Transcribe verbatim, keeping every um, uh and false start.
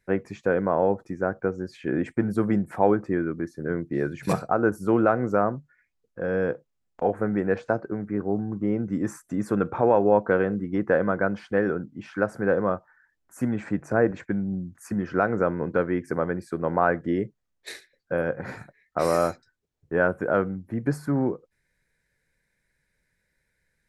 regt sich da immer auf. Die sagt, dass ich, ich bin so wie ein Faultier, so ein bisschen irgendwie. Also ich mache alles so langsam, äh, auch wenn wir in der Stadt irgendwie rumgehen. Die ist, die ist so eine Powerwalkerin, die geht da immer ganz schnell und ich lasse mir da immer ziemlich viel Zeit. Ich bin ziemlich langsam unterwegs, immer wenn ich so normal gehe. Äh, aber ja, ähm, wie bist du